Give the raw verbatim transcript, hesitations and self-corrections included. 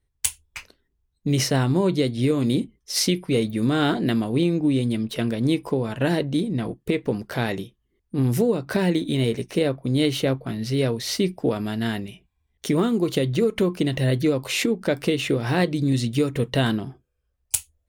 Ni saa moja jioni siku ya Ijumaa na mawingu yenye mchanganyiko wa radi na upepo mkali. Mvua kali inaelekea kunyesha kuanzia usiku wa manane. Kiwango cha joto kinatarajiwa kushuka kesho hadi nyuzi joto tano.